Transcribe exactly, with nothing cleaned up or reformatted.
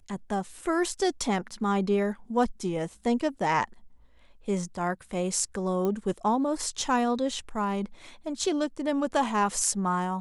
At the first attempt, my dear. What do you think of that?" His dark face glowed with almost childish pride, and she looked at him with a half smile.